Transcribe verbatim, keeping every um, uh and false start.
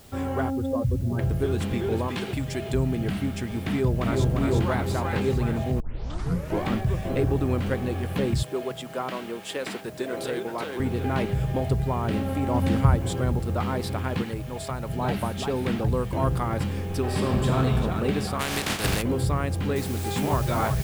Rappers start looking like the village people. I'm the future doom in your future you feel when I squeal raps out the alien womb. I'm able to impregnate your face, spill what you got on your chest at the dinner table. I breathe at night, multiply and feed off your hype. Scramble to the ice to hibernate, no sign of life. I chill in the lurk archives till some Johnny come late assignment in the name of science plays Mister Smart Guy.